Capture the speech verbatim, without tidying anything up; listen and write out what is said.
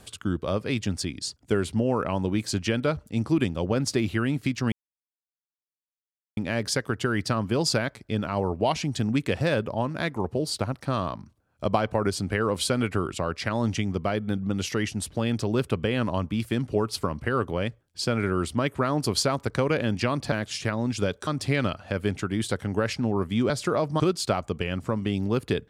group of agencies. There's more on the week's agenda, including a Wednesday hearing featuring Ag Secretary Tom Vilsack in our Washington Week Ahead on agripulse dot com. A bipartisan pair of senators are challenging the Biden administration's plan to lift a ban on beef imports from Paraguay. Senators Mike Rounds of South Dakota and John Tax challenge that Montana have introduced a congressional review ester of could stop the ban from being lifted.